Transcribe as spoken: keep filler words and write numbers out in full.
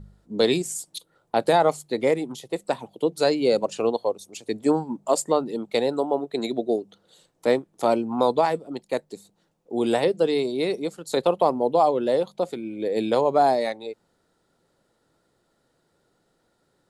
باريس هتعرف تجاري، مش هتفتح الخطوط زي برشلونة خالص، مش هتديهم اصلا امكانيه ان هم ممكن يجيبوا جول، فاهم؟ فالموضوع هيبقى متكتف، واللي هيقدر ي- يفرض سيطرته على الموضوع او اللي هيخطف ال- اللي هو بقى يعني